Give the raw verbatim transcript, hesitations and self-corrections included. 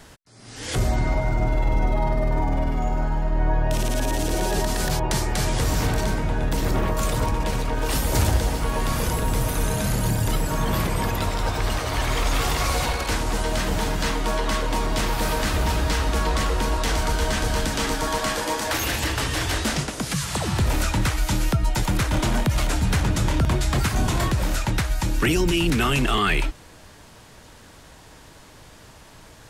Realme nine i.